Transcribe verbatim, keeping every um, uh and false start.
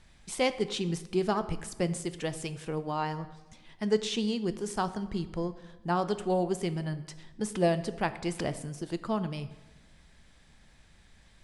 He said that she must give up expensive dressing for a while, and that she, with the southern people, now that war was imminent, must learn to practice lessons of economy.